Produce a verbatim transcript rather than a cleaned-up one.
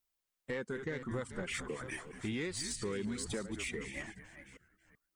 Это как в автошколе. Есть стоимость обучения.